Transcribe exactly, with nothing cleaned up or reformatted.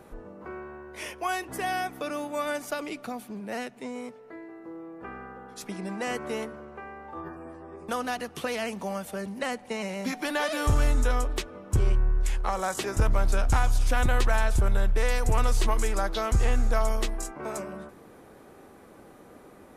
One time for the one saw me come from nothing. Speaking of nothing, no, not to play, I ain't going for nothing. Peeping out the window, yeah. All I see is a bunch of ops tryna rise from the dead. Wanna smoke me like I'm Indo. uh.